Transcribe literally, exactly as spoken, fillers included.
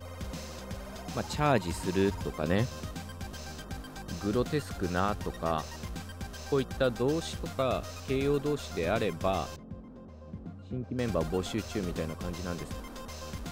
まあ、チャージするとかね、グロテスクなとか、こういった動詞とか形容動詞であれば新規メンバー募集中みたいな感じなんです。